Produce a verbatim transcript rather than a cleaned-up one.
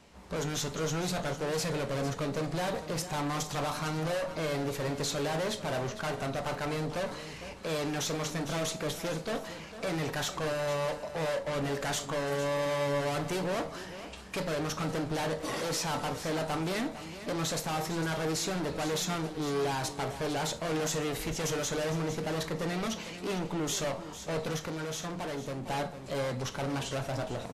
Pues nosotros, Luis, aparte de ese que lo podemos contemplar, estamos trabajando en diferentes solares para buscar tanto aparcamiento. Eh, nos hemos centrado, sí que es cierto, en el casco o, o en el casco antiguo, que podemos contemplar esa parcela también. Hemos estado haciendo una revisión de cuáles son las parcelas o los edificios o los solares municipales que tenemos, incluso otros que no lo son, para intentar eh, buscar más plazas de plaza.